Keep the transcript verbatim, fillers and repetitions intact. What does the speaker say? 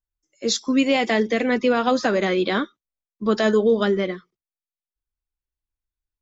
Eskubidea eta alternatiba gauza bera dira? Bota dugu galdera.